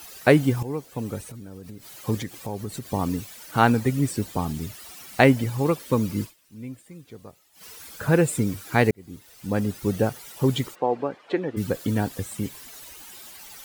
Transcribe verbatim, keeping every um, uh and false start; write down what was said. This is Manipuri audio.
ꯑꯩꯒꯤ ꯍꯧꯔꯛꯐꯝꯒ ꯁꯝꯅꯕꯗꯤ ꯍꯧꯖꯤꯛ ꯐꯥꯎꯕꯁꯨ ꯄꯥꯝꯃꯤ, ꯍꯥꯟꯅꯗꯒꯤꯁꯨ ꯄꯥꯝꯂꯤ꯫ ꯑꯩꯒꯤ ꯍꯧꯔꯛꯐꯝꯒꯤ ꯅꯤꯡꯁꯤꯡꯖꯕ ꯈꯔꯁꯤꯡ ꯍꯥꯏꯔꯒꯗꯤ ꯃꯅꯤꯄꯨꯔꯗ ꯍꯧꯖꯤꯛ ꯐꯥꯎꯕ ꯆꯠꯅꯔꯤꯕ ꯏꯅꯥꯠ ꯑꯁꯤ